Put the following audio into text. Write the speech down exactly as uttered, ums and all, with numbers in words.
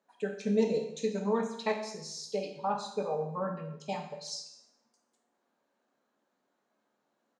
after committing to the North Texas State Hospital Vernon campus.